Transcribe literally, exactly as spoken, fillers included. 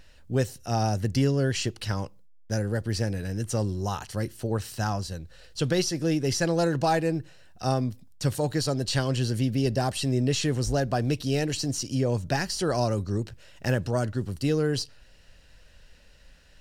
with uh, the dealership count that are represented, and it's a lot, right? four thousand. So basically, they sent a letter to Biden um, to focus on the challenges of E V adoption. The initiative was led by Mickey Anderson, C E O of Baxter Auto Group, and a broad group of dealers.